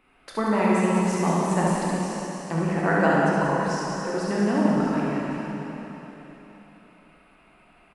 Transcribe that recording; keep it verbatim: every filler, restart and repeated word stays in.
We're magazines of small necessities, and we had our guns, of course. There was no knowing what might happen.